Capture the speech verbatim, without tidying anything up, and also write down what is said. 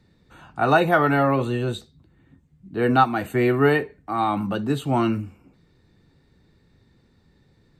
I like habaneros. They just, they're not my favorite. Um, but this one,